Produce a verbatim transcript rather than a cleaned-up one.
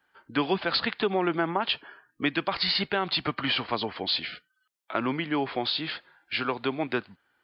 de refaire strictement le même match, mais de participer un petit peu plus sur phase offensive. À nos milieux offensifs, je leur demande d'être